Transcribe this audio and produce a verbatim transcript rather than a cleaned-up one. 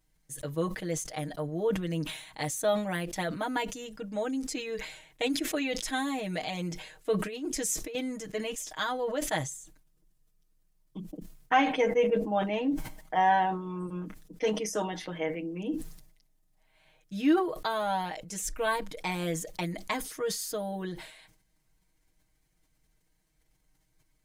a vocalist and award-winning uh, songwriter. Mamaki, good morning to you. Thank you for your time and for agreeing to spend the next hour with us. Hi, Kathy. Good morning. Um, thank you so much for having me. You are described as an Afro soul